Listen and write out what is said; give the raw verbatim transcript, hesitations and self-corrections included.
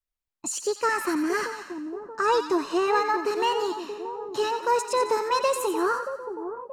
指揮官様、愛と平和のために喧嘩しちゃダメですよ。